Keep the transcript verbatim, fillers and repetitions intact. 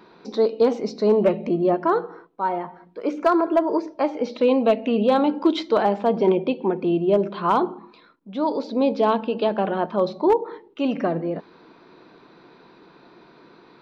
S strain bacteria का पाया। तो इसका मतलब उस एस स्ट्रेन बैक्टीरिया में कुछ तो ऐसा जेनेटिक मटेरियल था जो उसमें जाके क्या कर रहा था, उसको किल कर दे रहा।